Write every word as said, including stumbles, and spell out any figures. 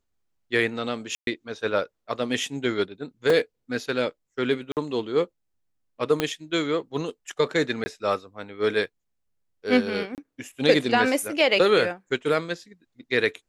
Yayınlanan bir şey, mesela adam eşini dövüyor dedin ve mesela şöyle bir durum da oluyor. Adam eşini dövüyor. Bunu çıkaka edilmesi lazım. Hani böyle Hı e, hı. üstüne gidilmesi Kötülenmesi lazım. Tabii gerekiyor. kötülenmesi gerekir.